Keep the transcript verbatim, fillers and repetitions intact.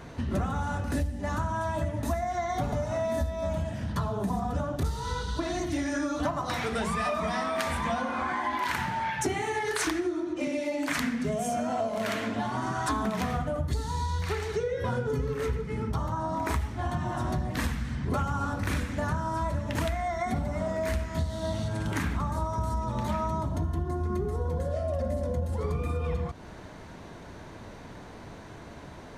Rock the night away. I wanna rock with you. Come on, with us, that right? Let's go. Dance you in today. I wanna rock with you all night. Rock the night away. Oh.